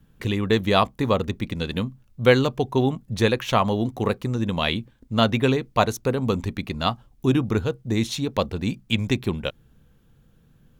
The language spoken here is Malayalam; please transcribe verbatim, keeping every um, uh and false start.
മേഖലയുടെ വ്യാപ്തി വർധിപ്പിക്കുന്നതിനും വെള്ളപ്പൊക്കവും ജലക്ഷാമവും കുറയ്ക്കുന്നതിനുമായി നദികളെ പരസ്പരം ബന്ധിപ്പിക്കുന്ന ഒരു ബൃഹദ് ദേശീയ പദ്ധതി ഇന്ത്യയ്ക്കുണ്ട്.